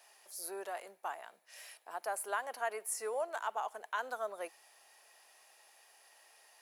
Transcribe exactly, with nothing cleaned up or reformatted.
Söder in Bayern. Da hat das lange Tradition, aber auch in anderen Regionen.